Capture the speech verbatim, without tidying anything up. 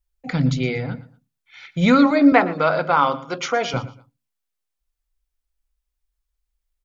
second year, you'll remember about the treasure.